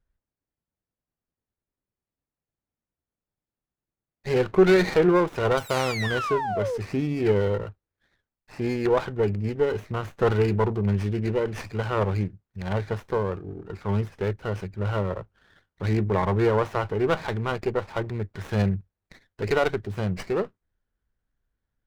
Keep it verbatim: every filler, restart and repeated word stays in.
هي الكوري حلوة وسعرها فعلا مناسب، بس في في واحدة جديدة اسمها ستار راي برضه من جيلي، دي بقى اللي شكلها رهيب. يعني عارف يا اسطى الفوانيس بتاعتها شكلها رهيب، والعربية واسعة تقريبا، حجمها كده في حجم التوسان. انت كده عارف التوسان مش كده؟